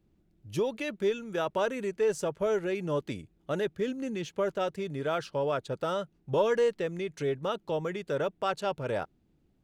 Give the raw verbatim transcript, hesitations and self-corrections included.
જો કે, ફિલ્મ વ્યાપારી રીતે સફળ રહી નહોતી અને ફિલ્મની નિષ્ફળતાથી નિરાશ હોવા છતાં, બર્ડે તેમની ટ્રેડમાર્ક કોમેડી તરફ પાછા ફર્યા.